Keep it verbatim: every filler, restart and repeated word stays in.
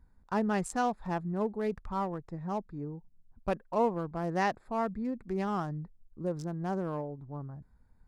I myself have no great power to help you, but over by that far butte beyond lives another old woman.